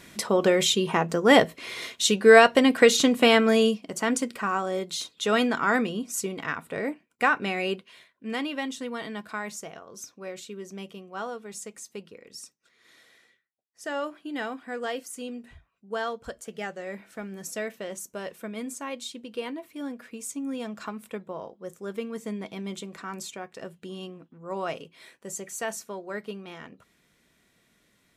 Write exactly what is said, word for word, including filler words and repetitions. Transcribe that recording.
told her she had to live. She grew up in a Christian family, attended college, joined the Army soon after, got married, and then eventually went into car sales, where she was making well over six figures. So, you know, her life seemed well put together from the surface, but from inside she began to feel increasingly uncomfortable with living within the image and construct of being Roy, the successful working man.